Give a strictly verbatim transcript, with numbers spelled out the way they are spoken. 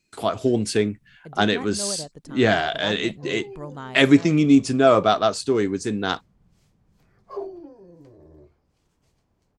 quite haunting. And it was, it at the time, yeah, it, it, it everything you need to know about that story was in that.